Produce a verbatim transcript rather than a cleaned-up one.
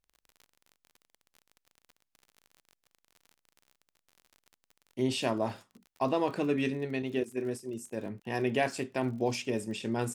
İnşallah. Adam akıllı birinin beni gezdirmesini isterim. Yani gerçekten boş gezmişim. Ben